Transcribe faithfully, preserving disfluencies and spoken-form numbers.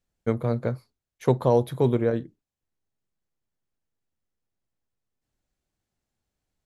Bilmiyorum kanka. Çok kaotik olur ya.